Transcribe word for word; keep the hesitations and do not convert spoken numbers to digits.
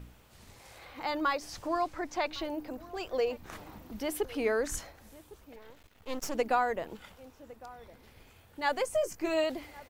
and my squirrel protection completely disappears into the garden. Now this is good